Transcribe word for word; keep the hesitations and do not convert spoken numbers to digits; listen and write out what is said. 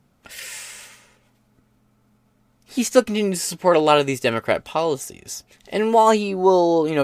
he still continues to support a lot of these Democrat policies. And while he will, you know,